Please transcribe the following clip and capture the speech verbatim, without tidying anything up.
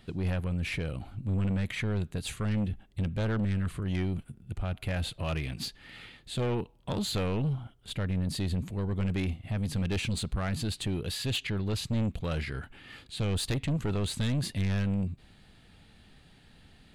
that we have on the show. We want to make sure that that's framed in a better manner for you, the podcast audience. So also, starting in season four, we're going to be having some additional surprises to assist your listening pleasure. So stay tuned for those things, and